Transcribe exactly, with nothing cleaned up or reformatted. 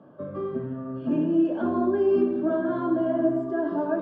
He only promised a heart